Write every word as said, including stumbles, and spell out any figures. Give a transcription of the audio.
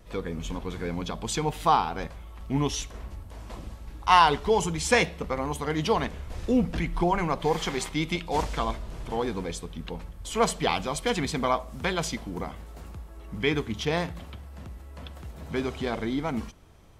Ok, non sono cose che abbiamo già. Possiamo fare uno... Ah, il coso di set per la nostra religione. Un piccone, una torcia, vestiti. Orca la troia, dov'è sto tipo? Sulla spiaggia, la spiaggia mi sembra bella sicura. Vedo chi c'è. Vedo chi arriva.